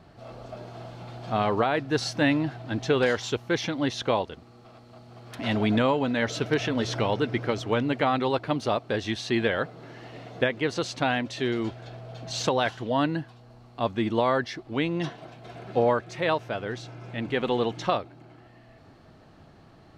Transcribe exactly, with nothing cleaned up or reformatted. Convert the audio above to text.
uh, ride this thing until they are sufficiently scalded. And we know when they're sufficiently scalded because when the gondola comes up, as you see there, that gives us time to select one of the large wing or tail feathers and give it a little tug.